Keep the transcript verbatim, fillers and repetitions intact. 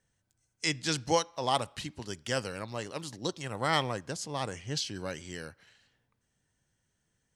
it just brought a lot of people together. And I'm like, I'm just looking around like, that's a lot of history right here.